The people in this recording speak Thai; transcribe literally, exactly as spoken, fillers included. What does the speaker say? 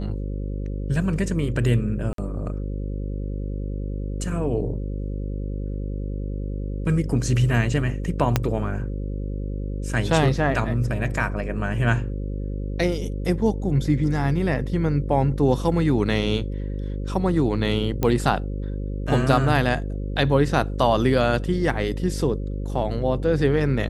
แล้วมันก็จะมีประเด็นเออเจ้ามันมีกลุ่ม ซี พี ไนน์ ใช่ไหมที่ปลอมตัวมาใส่ใช่ชุดใช่ไอดำใส่หน้ากากอะไรกันมาใช่ไหมไอไอพวกกลุ่ม ซี พี ไนน์ นี่แหละที่มันปลอมตัวเข้ามาอยู่ในเข้ามาอยู่ในบริษัทผอ่ามจำได้แล้วไอบริษัทต่อเรือที่ใหญ่ที่สุดของ Water เซเว่น เนี่ย